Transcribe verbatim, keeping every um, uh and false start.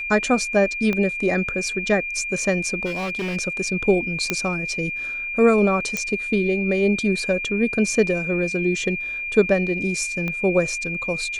I trust that, even if the Empress rejects the sensible arguments of this important society, her own artistic feeling may induce her to reconsider her resolution to abandon Eastern for Western costume.